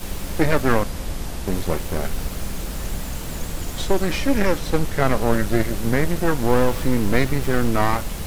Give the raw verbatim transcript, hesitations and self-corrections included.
They have their own things like that. So they should have some kind of organization. Maybe they're royalty, maybe they're not.